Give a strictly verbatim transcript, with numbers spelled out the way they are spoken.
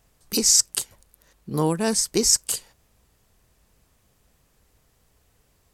Pisk når det er spisk.